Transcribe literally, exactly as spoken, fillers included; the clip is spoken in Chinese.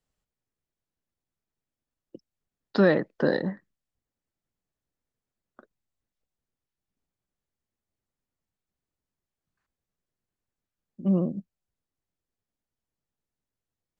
对对，嗯。